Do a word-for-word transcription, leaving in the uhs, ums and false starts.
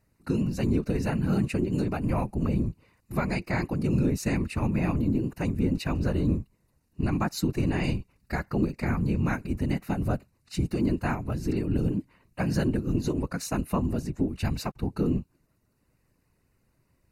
Cưng dành nhiều thời gian hơn cho những người bạn nhỏ của mình và ngày càng có nhiều người xem chó mèo như những thành viên trong gia đình. Nắm bắt xu thế này, các công nghệ cao như mạng Internet vạn vật, trí tuệ nhân tạo và dữ liệu lớn đang dần được ứng dụng vào các sản phẩm và dịch vụ chăm sóc thú cưng.